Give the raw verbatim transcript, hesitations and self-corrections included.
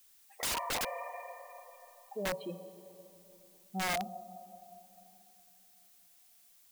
Conte. Hã?